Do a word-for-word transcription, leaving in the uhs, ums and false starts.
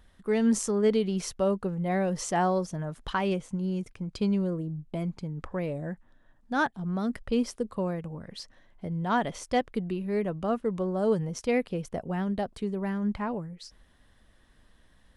Grim solidity spoke of narrow cells and of pious knees continually bent in prayer. Not a monk paced the corridors, and not a step could be heard above or below in the staircase that wound up to the round towers.